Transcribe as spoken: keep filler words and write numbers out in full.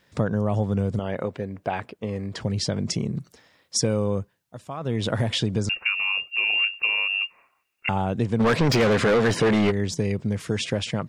partner Rahul Vinod and I opened back in twenty seventeen. So our fathers are actually business. Uh, they've been working together for over thirty years. They opened their first restaurant